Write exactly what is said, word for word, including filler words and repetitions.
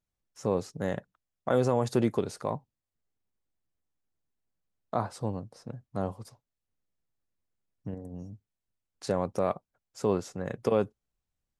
そうですね。あゆみさんは一人っ子ですか？あ、そうなんですね。なるほど。うん。じゃあまた、そうですね。どうや、